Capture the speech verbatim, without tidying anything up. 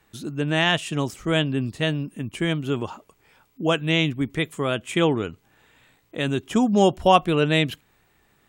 the national trend in, ten, in terms of what names we pick for our children. And the two more popular names